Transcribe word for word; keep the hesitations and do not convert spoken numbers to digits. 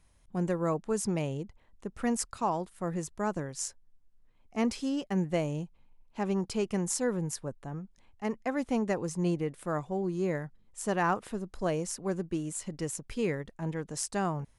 When the robe was made, the prince called for his brothers. And he and they, having taken servants with them, and everything that was needed for a whole year, set out for the place where the beast had disappeared under the stone.